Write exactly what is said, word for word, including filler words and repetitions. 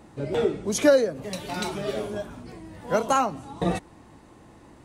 وش كاين؟ غير طعم.